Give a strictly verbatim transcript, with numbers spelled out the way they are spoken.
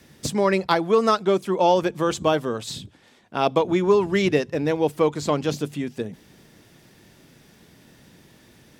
This morning, I will not go through all of it verse by verse, uh, but we will read it, and then we'll focus on just a few things.